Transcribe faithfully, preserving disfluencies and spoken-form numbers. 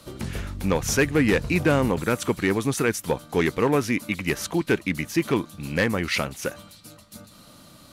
No Segway je idealno gradsko prijevozno sredstvo koje prolazi i gdje skuter i bicikl nemaju šanse.